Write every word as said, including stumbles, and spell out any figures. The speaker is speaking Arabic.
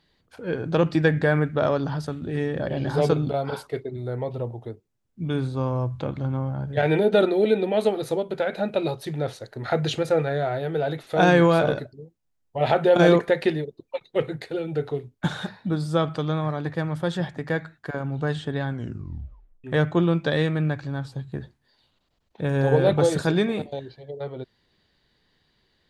ضربت ايدك جامد بقى ولا حصل ايه يعني مش ظابط حصل؟ بقى مسكة المضرب وكده. بالظبط، الله ينور عليك. يعني نقدر نقول ان معظم الاصابات بتاعتها انت اللي هتصيب نفسك، محدش مثلا هي... هيعمل عليك فاول يكسرك ايوه الدماغ، ولا حد يعمل عليك ايوه تاكل يقطعك ولا الكلام ده كله. بالظبط، الله ينور عليك. هي ما فيهاش احتكاك مباشر يعني، هي مم. كله انت ايه منك لنفسك كده. طب آه والله بس كويس ان خليني انا شغال هبل.